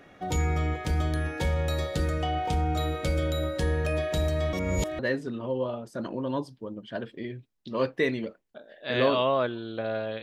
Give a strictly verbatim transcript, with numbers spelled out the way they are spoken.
ده عز اللي هو سنة أولى نصب ولا مش عارف إيه، اللي هو التاني بقى اللي هو اه ال-